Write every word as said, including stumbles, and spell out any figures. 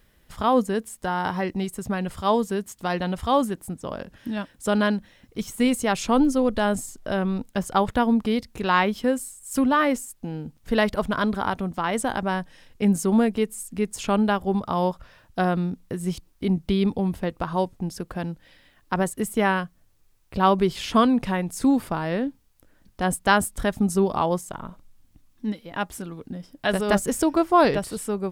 Frau sitzt, da halt nächstes Mal eine Frau sitzt, weil da eine Frau sitzen soll. Ja. Sondern ich sehe es ja schon so, dass ähm, es auch darum geht, Gleiches zu leisten. Vielleicht auf eine andere Art und Weise, aber in Summe geht es schon darum, auch ähm, sich in dem Umfeld behaupten zu können. Aber es ist ja, glaube ich, schon kein Zufall, dass das Treffen so aussah. Nee, absolut nicht. Also das, das ist so gewollt. Das ist so gewollt.